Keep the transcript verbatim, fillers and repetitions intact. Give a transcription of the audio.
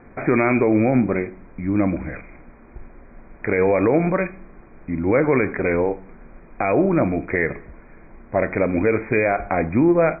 Creando a un hombre y una mujer. Creó al hombre y luego le creó a una mujer para que la mujer sea ayuda